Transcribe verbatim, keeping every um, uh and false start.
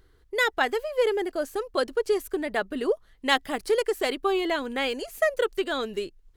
నా పదవీ విరమణ కోసం పొదుపు చేసుకున్న డబ్బులు నా ఖర్చులకు సరిపోయేలా ఉన్నాయని సంతృప్తిగా ఉంది.